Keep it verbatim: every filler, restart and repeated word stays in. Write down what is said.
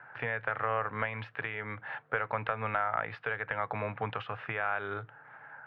cine de terror mainstream, pero contando una historia que tenga como un punto social